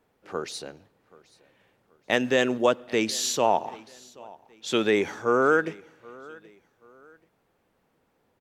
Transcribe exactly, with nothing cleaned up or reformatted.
person, and then what they saw. So they heard